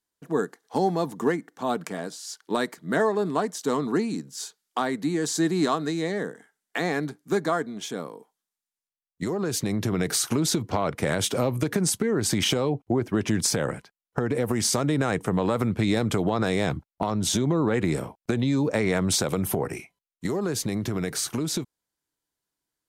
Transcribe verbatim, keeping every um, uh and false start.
Network, home of great podcasts like Marilyn Lightstone Reads, Idea City on the Air, and The Garden Show. You're listening to an exclusive podcast of The Conspiracy Show with Richard Syrett. Heard every Sunday night from eleven p.m. to one a.m. on Zoomer Radio, the new A M seven forty. You're listening to an exclusive